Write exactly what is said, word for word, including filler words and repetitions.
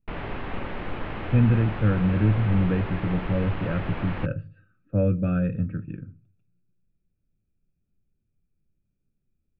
Candidates are admitted on the basis of a policy aptitude test, followed by interview.